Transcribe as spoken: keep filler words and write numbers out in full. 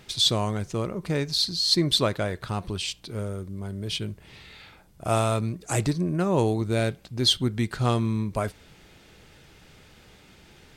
the song, I thought, okay, this is, seems like I accomplished uh, my mission. Um, I didn't know that this would become by